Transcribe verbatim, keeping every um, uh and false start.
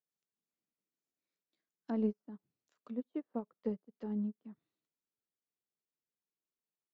алиса включи факты о титанике